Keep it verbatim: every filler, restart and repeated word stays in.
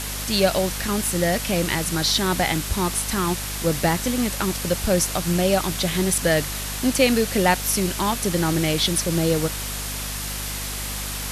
Dear-old councillor came as Mashaba and Parks Tau were battling it out for the post of Mayor of Johannesburg. Mthembu collapsed soon after the nominations for mayor were